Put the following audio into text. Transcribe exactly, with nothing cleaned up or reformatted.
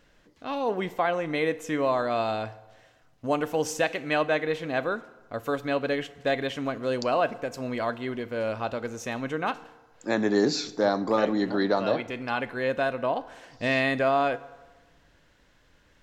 Oh, we finally made it to our uh, wonderful second mailbag edition ever. Our first mailbag edition went really well. I think that's when we argued if a hot dog is a sandwich or not. And it is. I'm glad okay. we agreed on no, that. We did not agree at that at all. And uh,